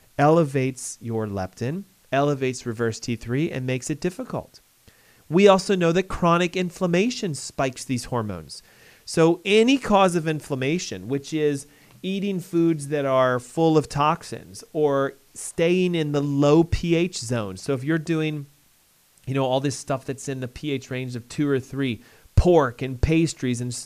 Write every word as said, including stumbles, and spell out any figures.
elevates your leptin, elevates reverse T three, and makes it difficult. We also know that chronic inflammation spikes these hormones. So any cause of inflammation, which is eating foods that are full of toxins or staying in the low pH zone. So if you're doing, you know, all this stuff that's in the pH range of two or three, pork and pastries and